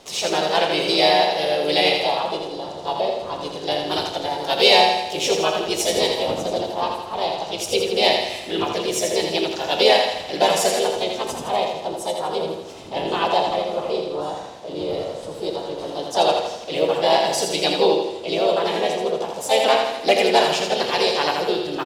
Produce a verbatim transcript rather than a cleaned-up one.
الشمال الغربي هي ولاية عديد الغابات، عديد المناطق الغابية. كي نشوف منطقة إيد سدنان في منطقة الحرائق تقريبا ستين بالمئة من منطقة إيد سدنان هي منطقة غابية. البارح سجلنا تقريبا خمسة حرائق تم السيطرة عليهم، ما عدا الحريق الوحيد اللي شوفيه تقريبا التصور اللي هو بعد سبي جنبه اللي هو معناها لازم نقوله تحت السيطرة، لكن البارح شغلنا حريق على حدود